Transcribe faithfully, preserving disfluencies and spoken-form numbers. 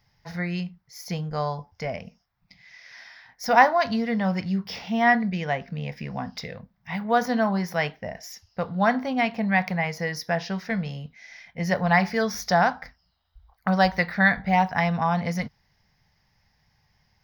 every single day. So I want you to know that you can be like me if you want to. I wasn't always like this, but one thing I can recognize that is special for me is that when I feel stuck or like the current path I am on isn't